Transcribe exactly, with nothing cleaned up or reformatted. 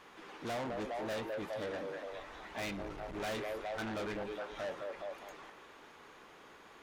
love with life with heaven, and life unloving hell.